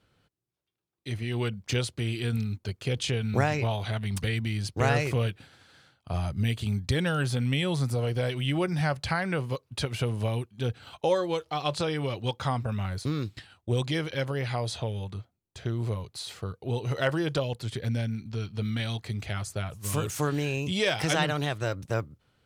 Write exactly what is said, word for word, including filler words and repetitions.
if you would just be in the kitchen right. while having babies barefoot, right. uh, making dinners and meals and stuff like that, you wouldn't have time to, vo- to, to vote. Or what? I'll tell you what, we'll compromise. Mm. We'll give every household two votes for well every adult, and then the, the male can cast that vote for for me. Yeah, because I, I don't have the the